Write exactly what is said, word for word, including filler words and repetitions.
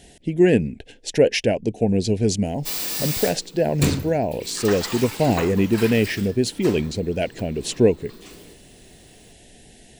He grinned, stretched out the corners of his mouth, and pressed down his brows so as to defy any divination of his feelings under that kind of stroking.